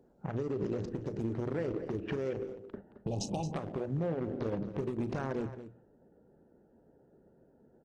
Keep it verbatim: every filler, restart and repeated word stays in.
avere delle aspettative corrette, cioè la stampa fa molto per evitare